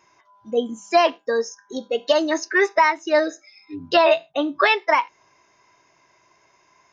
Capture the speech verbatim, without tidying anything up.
de insectos y pequeños crustáceos que encuentra